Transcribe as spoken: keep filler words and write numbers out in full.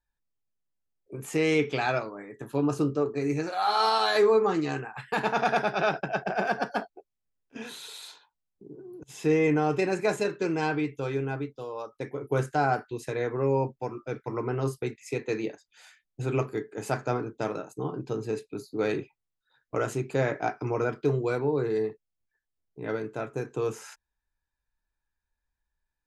Sí, claro, güey. Te fumas un toque y dices, ¡ay, voy mañana! Sí, no, tienes que hacerte un hábito y un hábito te cu- cuesta a tu cerebro por, eh, por lo menos veintisiete días. Eso es lo que exactamente tardas, ¿no? Entonces, pues, güey, ahora sí que a- a morderte un huevo y, y aventarte tus,